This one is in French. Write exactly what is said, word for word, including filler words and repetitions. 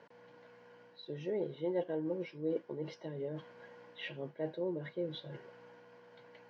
Ce jeu est généralement joué en extérieur, sur un plateau marqué au sol.